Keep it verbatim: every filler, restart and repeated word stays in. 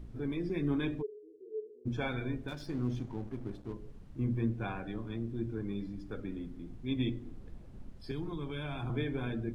Mese non è possibile rinunciare alle tasse se non si compie questo inventario entro i tre mesi stabiliti. Quindi se uno doveva, aveva il